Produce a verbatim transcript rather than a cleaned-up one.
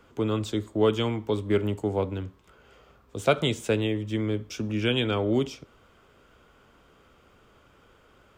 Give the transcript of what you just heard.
płynących łodzią po zbiorniku wodnym. W ostatniej scenie widzimy przybliżenie na łódź